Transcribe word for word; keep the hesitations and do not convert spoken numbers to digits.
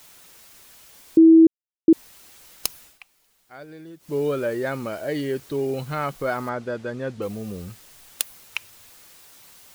Alilikpowo le yame eye towo hã ƒe amadede nye gbemumu.